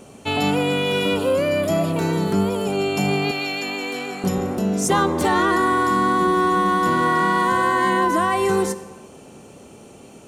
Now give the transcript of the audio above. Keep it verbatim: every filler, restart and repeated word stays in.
Sometimes